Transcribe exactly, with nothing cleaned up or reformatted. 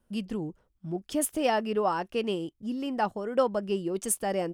ಗಿದ್ರು ಮುಖ್ಯಸ್ಥೆಯಾಗಿರೋ ಆಕೆನೇ ಇಲ್ಲಿಂದ ಹೊರಡೋ ಬಗ್ಗೆ ಯೋಚಿಸ್ತಾರೆ ಅಂತ